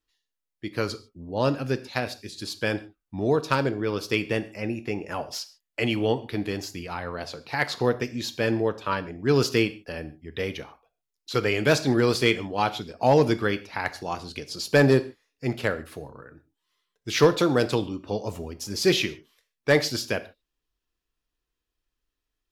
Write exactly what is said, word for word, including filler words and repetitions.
because one of the tests is to spend more time in real estate than anything else. And you won't convince the I R S or tax court that you spend more time in real estate than your day job. So they invest in real estate and watch that all of the great tax losses get suspended and carried forward. The short-term rental loophole avoids this issue, thanks to step